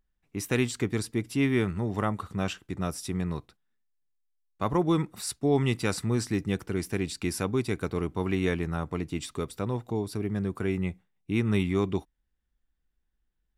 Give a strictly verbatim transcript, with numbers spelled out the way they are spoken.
исторической перспективе, ну, в рамках наших пятнадцати минут. Попробуем вспомнить и осмыслить некоторые исторические события, которые повлияли на политическую обстановку в современной Украине и на ее дух.